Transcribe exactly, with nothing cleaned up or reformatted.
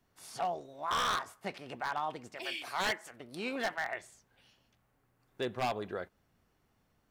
so lost thinking about all these different parts of the universe. They'd probably direct